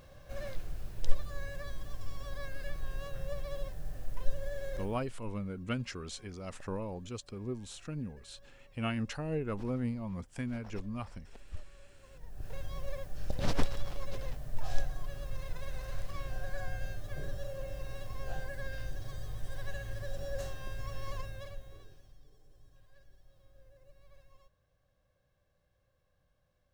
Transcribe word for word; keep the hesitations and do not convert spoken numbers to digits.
The life of an adventurous is, after all, just a little strenuous, and I am tired of living on the thin edge of nothing.